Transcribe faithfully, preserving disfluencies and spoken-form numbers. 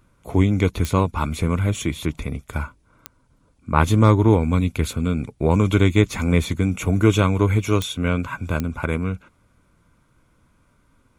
고인 곁에서 밤샘을 할 수 있을 테니까. 마지막으로 어머니께서는 원우들에게 장례식은 종교장으로 해주었으면 한다는 바람을